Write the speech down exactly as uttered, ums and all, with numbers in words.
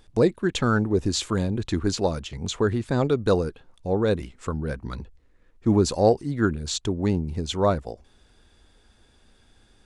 Blake returned with his friend to his lodgings, where he found a billet already from Redmond, who was all eagerness to wing his rival.